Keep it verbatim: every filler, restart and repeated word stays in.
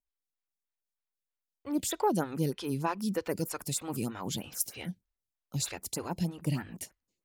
Nie przykładam wielkiej wagi do tego, co ktoś mówi o małżeństwie, oświadczyła pani Grant.